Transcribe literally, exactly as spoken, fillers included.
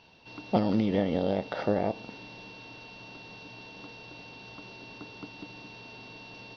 I don't need any of that crap.